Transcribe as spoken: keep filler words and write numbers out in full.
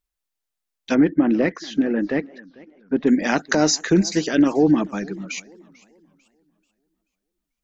Damit man Lecks schnell entdeckt, wird dem Erdgas künstlich ein Aroma beigemischt.